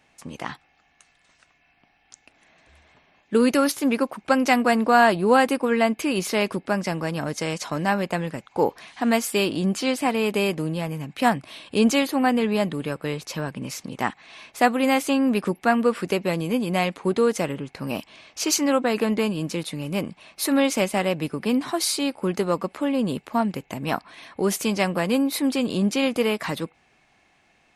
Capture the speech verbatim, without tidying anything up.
있습니다. 로이드 오스틴 미국 국방장관과 요아드 골란트 이스라엘 국방장관이 어제 전화회담을 갖고 하마스의 인질 살해에 대해 논의하는 한편 인질 송환을 위한 노력을 재확인했습니다. 사브리나 싱 미 국방부 부대변인은 이날 보도자료를 통해 시신으로 발견된 인질 중에는 스물세 살의 미국인 허시 골드버그 폴린이 포함됐다며 오스틴 장관은 숨진 인질들의 가족